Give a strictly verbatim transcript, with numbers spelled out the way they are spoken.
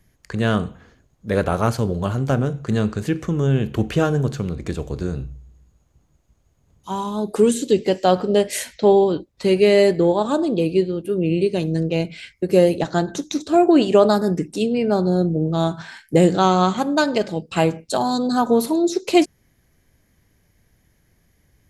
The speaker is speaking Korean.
그냥 내가 나가서 뭔가를 한다면 그냥 그 슬픔을 도피하는 것처럼 느껴졌거든. 아, 그럴 수도 있겠다. 근데 더 되게 너가 하는 얘기도 좀 일리가 있는 게 이렇게 약간 툭툭 털고 일어나는 느낌이면은 뭔가 내가 한 단계 더 발전하고 성숙해